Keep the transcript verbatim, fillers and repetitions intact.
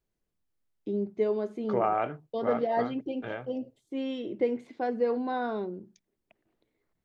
Então, assim, Claro, toda claro, viagem claro. tem que, É. tem que se, tem que se fazer uma,